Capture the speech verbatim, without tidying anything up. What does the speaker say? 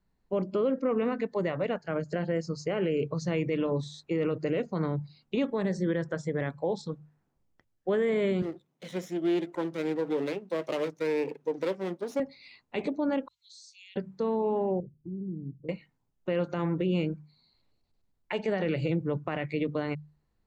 por todo el problema que puede haber a través de las redes sociales, o sea, y de los, y de los teléfonos. Ellos pueden recibir hasta ciberacoso, pueden recibir contenido violento a través de, del teléfono. Entonces, hay que poner como cierto límite, pero también hay que dar el ejemplo para que ellos puedan.